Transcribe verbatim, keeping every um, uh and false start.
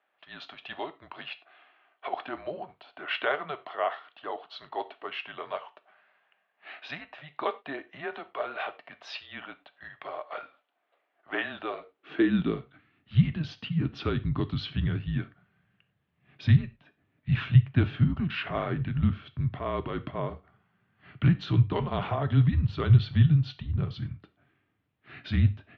die es durch die Wolken bricht. Auch der Mond, der Sterne Pracht, jauchzen Gott bei stiller Nacht. Seht, wie Gott der Erde Ball hat gezieret überall. Wälder, Felder, jedes Tier zeigen Gottes Finger hier. Seht, wie fliegt der Vögel Schar in den Lüften Paar bei Paar. Blitz und Donner, Hagel, Wind seines Willens Diener sind. Seht,